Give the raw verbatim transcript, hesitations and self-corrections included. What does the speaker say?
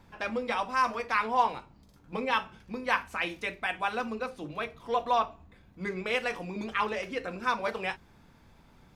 แต่มึงอย่าเอาผ้ามาไว้กลางห้องอ่ะมึงอยากมึงอยากใส่เจ็ดแปดวันแล้วมึงก็สุมไว้รอบๆหนึ่งเมตรอะไรของมึงมึงเอาเลยไอ้เหี้ยแต่มึงห้ามเอาไว้ตรงเนี้ย